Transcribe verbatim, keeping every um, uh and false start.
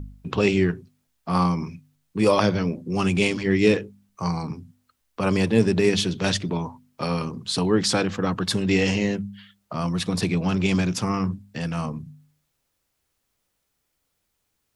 play here. Um, we all haven't won a game here yet. Um, but, I mean, at the end of the day, it's just basketball. Uh, so we're excited for the opportunity at hand. Um, we're just going to take it one game at a time. And, um,